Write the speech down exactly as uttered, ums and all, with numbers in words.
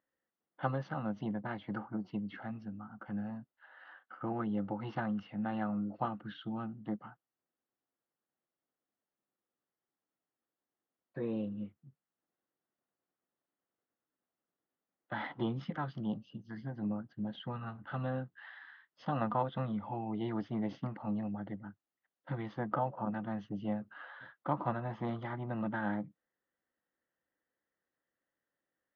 他们上了自己的大学都会有自己的圈子嘛，可能和我也不会像以前那样无话不说，对吧？对，哎，联系倒是联系，只是怎么怎么说呢？他们上了高中以后也有自己的新朋友嘛，对吧？特别是高考那段时间，高考那段时间压力那么大，